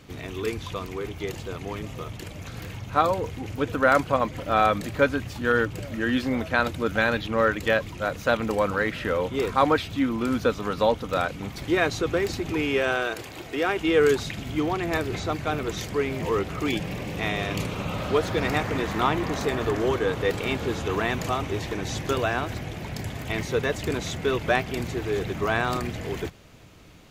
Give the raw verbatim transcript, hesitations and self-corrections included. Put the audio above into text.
and links on where to get uh, more info. How, with the ram pump, um, because it's you're you're using mechanical advantage in order to get that seven to one ratio. Yes. How much do you lose as a result of that? Yeah. So basically, uh, the idea is you want to have some kind of a spring or a creek, and what's going to happen is ninety percent of the water that enters the ram pump is going to spill out, and so that's going to spill back into the the ground or the